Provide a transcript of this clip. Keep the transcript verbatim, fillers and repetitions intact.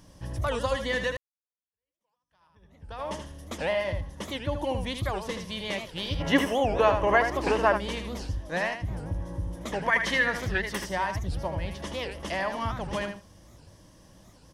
Olha, usar o dinheiro dele. Então, é, fica o convite para vocês virem aqui, divulga, conversa com seus amigos, né? Compartilha nas suas redes sociais, principalmente, porque é uma campanha